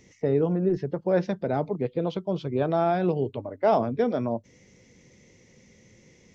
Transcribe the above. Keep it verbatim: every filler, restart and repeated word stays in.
dieciséis, dos mil diecisiete fue desesperada porque es que no se conseguía nada en los automercados, ¿entiendes? No,